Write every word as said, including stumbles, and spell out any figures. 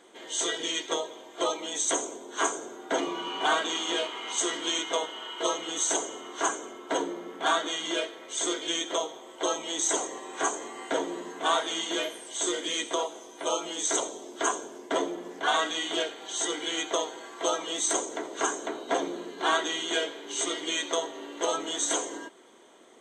顺利哆哆咪嗦哈哆，哪里也顺利哆哆咪嗦哈哆，哪里也顺利哆哆咪嗦哈哆，哪里也顺利哆哆咪嗦哈哆，哪里也顺利哆哆咪嗦哈哆，哪里也顺利哆哆咪嗦。